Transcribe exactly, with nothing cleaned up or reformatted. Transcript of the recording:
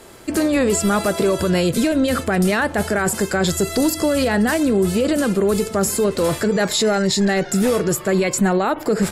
Вид у нее весьма потрепанный. Ее мех помят, окраска кажется тусклой, и она неуверенно бродит по соту. Когда пчела начинает твердо стоять на лапках и